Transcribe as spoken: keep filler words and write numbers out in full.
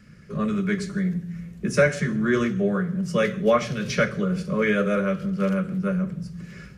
onto the big screen. It's actually really boring. It's like watching a checklist. Oh yeah, that happens, that happens, that happens.